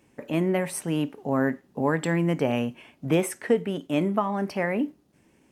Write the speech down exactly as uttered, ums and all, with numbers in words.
in their sleep or, or during the day. This could be involuntary.